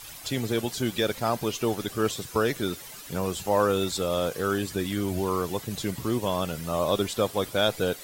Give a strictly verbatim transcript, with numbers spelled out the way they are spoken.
team was able to get accomplished over the Christmas break, is, you know, as far as uh, areas that you were looking to improve on and uh, other stuff like that that